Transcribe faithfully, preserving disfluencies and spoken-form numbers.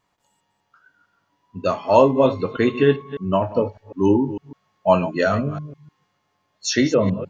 The hall was located north of Bloor on Yonge Street on